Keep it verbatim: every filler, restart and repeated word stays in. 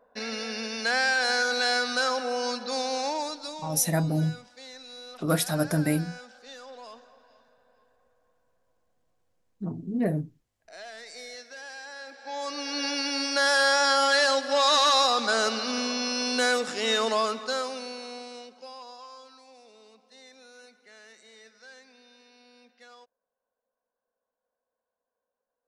Nossa, era bom. Eu gostava também. Olha.